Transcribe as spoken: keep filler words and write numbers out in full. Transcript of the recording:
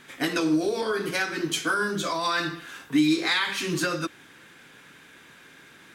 And the war in heaven turns on the actions of the